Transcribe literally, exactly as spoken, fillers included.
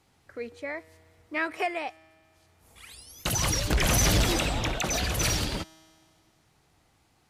Creature, now kill it!